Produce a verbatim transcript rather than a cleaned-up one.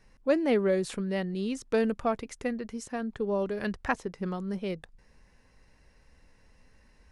When they rose from their knees, Bonaparte extended his hand to Waldo and patted him on the head.